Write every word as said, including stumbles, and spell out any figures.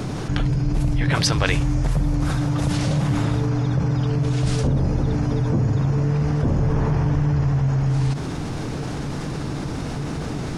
Here comes somebody.